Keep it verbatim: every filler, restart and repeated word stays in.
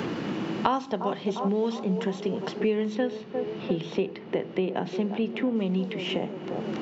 Asked about his most interesting experiences, he said that there are simply too many to share.